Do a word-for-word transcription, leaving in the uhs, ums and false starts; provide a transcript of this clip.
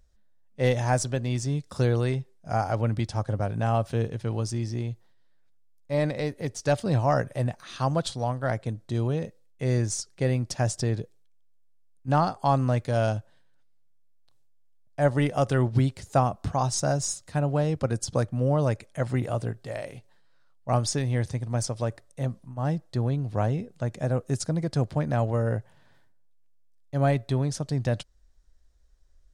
It hasn't been easy, clearly. Uh, I wouldn't be talking about it now if it, if it was easy. And it, it's definitely hard. And how much longer I can do it is getting tested, not on like a every other week thought process kind of way, but it's like more like every other day, where I'm sitting here thinking to myself, like, am I doing right? Like, I don't, it's going to get to a point now where, am I doing something detrimental?